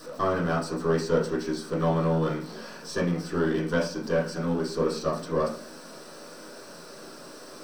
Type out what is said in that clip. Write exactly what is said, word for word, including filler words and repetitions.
own amounts of research, which is phenomenal, and sending through investor decks and all this sort of stuff to us.